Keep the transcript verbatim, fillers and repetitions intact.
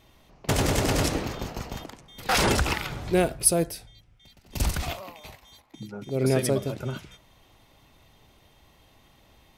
Ne, site. Dobro, nema sajta.